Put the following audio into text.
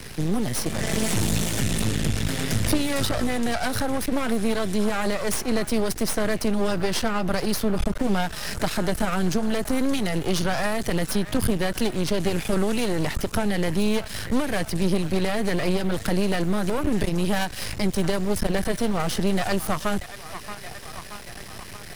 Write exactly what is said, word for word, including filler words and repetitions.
المناسبة. في شأن آخر وفي معرض رده على أسئلة واستفسارات نواب الشعب، رئيس الحكومة تحدث عن جملة من الإجراءات التي اتخذت لإيجاد الحلول للاحتقان الذي مرت به البلاد الأيام القليلة الماضية، ومن بينها انتداب ثلاثة وعشرين ألف عاطل